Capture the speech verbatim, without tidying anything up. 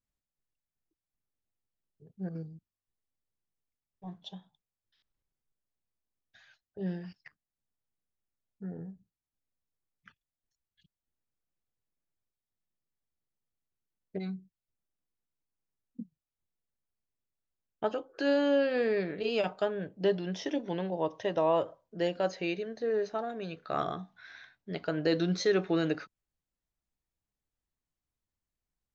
음, 맞아. 음, 음, 음. 가족들이 약간 내 눈치를 보는 것 같아. 나, 내가 제일 힘들 사람이니까. 약간 내 눈치를 보는데, 그,